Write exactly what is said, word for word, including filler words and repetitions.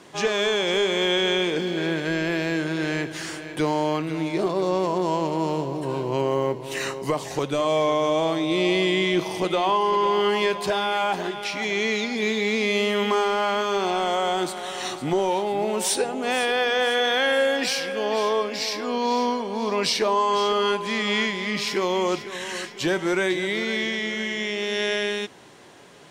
دنیا و خدایی خدای تحکیم است، موسم عشق و شور و شادی شد جبرئیل